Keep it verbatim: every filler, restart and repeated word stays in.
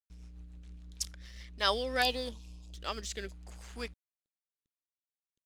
Now we'll rather, I'm just gonna quick